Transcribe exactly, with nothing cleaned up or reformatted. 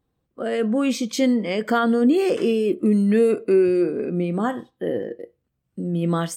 Bu iş için Kanuni ünlü mimar Mimar